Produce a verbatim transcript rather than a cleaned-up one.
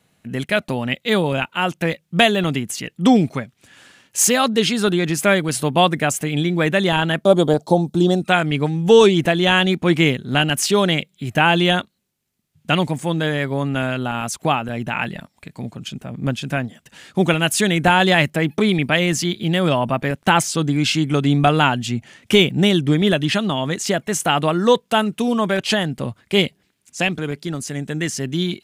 del cartone. E ora altre belle notizie. Dunque, se ho deciso di registrare questo podcast in lingua italiana è proprio per complimentarmi con voi italiani, poiché la nazione Italia, da non confondere con la squadra Italia, che comunque non c'entra, non c'entra niente. Comunque la nazione Italia è tra i primi paesi in Europa per tasso di riciclo di imballaggi, che nel duemiladiciannove si è attestato all'ottantuno per cento, che, sempre per chi non se ne intendesse di